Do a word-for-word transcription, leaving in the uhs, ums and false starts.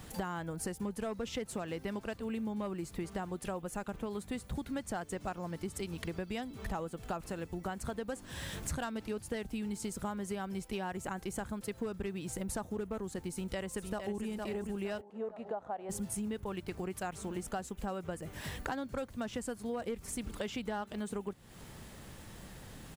დაანონსეს მოძრაობა შეცვალე დემოკრატიული მომავლისთვის და მოძრაობა საქართველოსთვის თხუთმეტ საათზე პარლამენტის წინ იკრიბებიან გთავაზობთ გავრცელებულ განცხადებას ცხრამეტი ოცდაერთი ივნისის ღამეზე ამნისტია არის ანტისახელმწიფოებრივი ის ემსახურება რუსეთის ინტერესებს და ორიენტირებულია გიორგი გახარიას მძიმე პოლიტიკური წარსულის გასუფთავებაზე კანონპროექტმა შესაძლოა ერთ სიბრტყეში დააყენოს როგორც